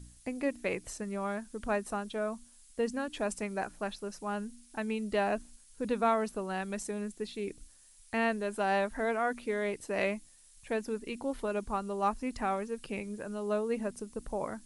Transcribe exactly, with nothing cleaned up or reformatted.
"In good faith, Señor," replied Sancho. "There's no trusting that fleshless one, I mean Death, who devours the lamb as soon as the sheep, and, as I have heard our curate say, treads with equal foot upon the lofty towers of kings and the lowly huts of the poor.